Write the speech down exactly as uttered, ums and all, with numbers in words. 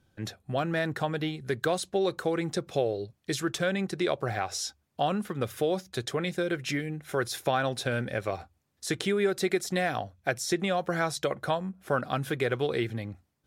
And one-man comedy The Gospel According to Paul is returning to the Opera House, on from the fourth to twenty-third of June for its final term ever. Secure your tickets now at sydney opera house dot com for an unforgettable evening.